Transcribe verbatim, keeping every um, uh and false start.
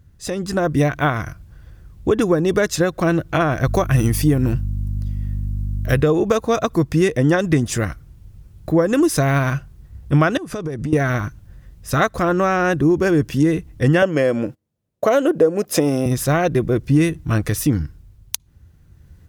sɛngyinabea a wode w'ani bɛkyerɛ kwan a ɛkɔ ahemfie no. Ɛda wobɛkɔ akɔpie ɛnyan denkyira. Kɔ w'anim saa, mma ne mfa baabiara. Saa kwan no a de wobɛbɛpie ɛnyan maa mu. Kwan no da mu tee saa de bɛpie Mankasim.